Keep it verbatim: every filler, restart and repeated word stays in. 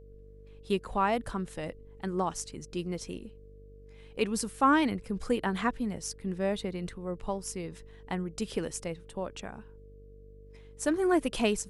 He acquired comfort and lost his dignity. It was a fine and complete unhappiness converted into a repulsive and ridiculous state of torture. Something like the case